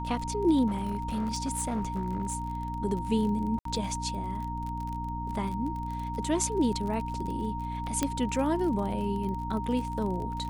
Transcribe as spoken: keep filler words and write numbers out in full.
Captain Nemo finished his sentence with a vehement gesture. Then, addressing me directly, as if to drive away an ugly thought,